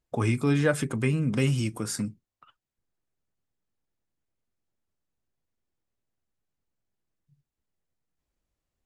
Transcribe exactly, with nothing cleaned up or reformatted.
currículo ele já fica bem, bem rico, assim.